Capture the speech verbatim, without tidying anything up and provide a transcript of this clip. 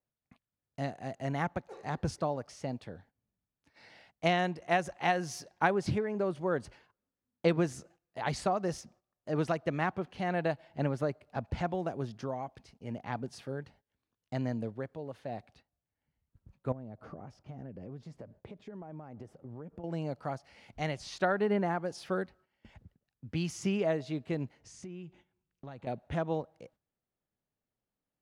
a, a, an ap- apostolic center. And as as I was hearing those words, it was I saw this. It was like the map of Canada, and it was like a pebble that was dropped in Abbotsford, and then the ripple effect going across Canada. It was just a picture in my mind, just rippling across. And it started in Abbotsford, B C, as you can see, like a pebble.